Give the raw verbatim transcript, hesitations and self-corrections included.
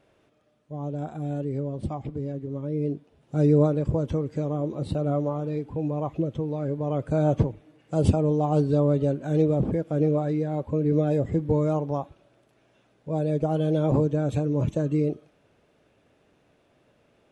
وعلى آله وصحبه أجمعين. أيها الإخوة الكرام، السلام عليكم ورحمة الله وبركاته. أسأل الله عز وجل أن يوفقني وإياكم لما يحب ويرضى، وأن يجعلنا هداة المهتدين.